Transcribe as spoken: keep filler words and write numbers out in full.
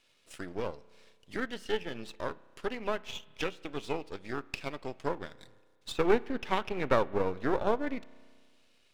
free will. Your decisions are pretty much just the result of your chemical programming. So if you're talking about will, you're already